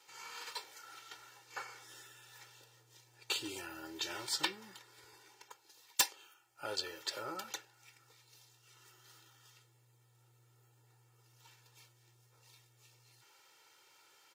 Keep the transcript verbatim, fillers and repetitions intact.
Keon Johnson, Isaiah Todd,